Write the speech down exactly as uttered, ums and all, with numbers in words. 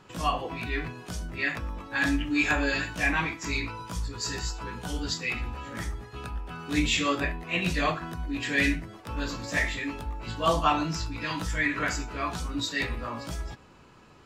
part of what we do, yeah, and we have a dynamic team to assist with all the stages of the training. We ensure that any dog we train for personal protection is well balanced. We don't train aggressive dogs or unstable dogs.